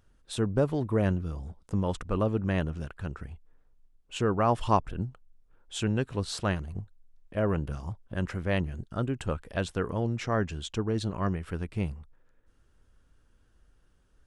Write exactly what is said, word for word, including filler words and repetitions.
Sir Bevil Granville, the most beloved man of that country, Sir Ralph Hopton, Sir Nicholas Slanning, Arundel, and Trevanion undertook as their own charges to raise an army for the king.